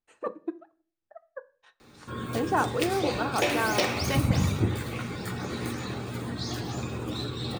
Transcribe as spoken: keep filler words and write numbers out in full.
很少，因为我们好像在想。